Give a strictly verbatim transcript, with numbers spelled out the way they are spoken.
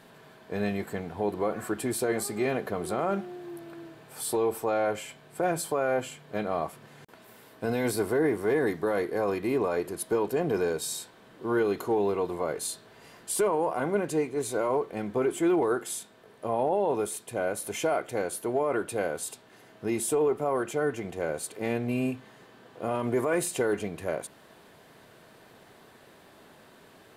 And then you can hold the button for two seconds again. It comes on, slow flash, fast flash, and off. And there's a very, very bright L E D light that's built into this really cool little device. So I'm going to take this out and put it through the works. All this test, the shock test, the water test, the solar power charging test, and the um, device charging test.